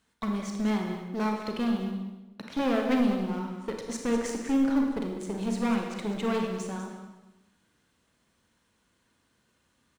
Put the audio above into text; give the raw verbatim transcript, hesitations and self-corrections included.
Honest men laughed again, a clear, ringing laugh that bespoke supreme confidence in his right to enjoy himself.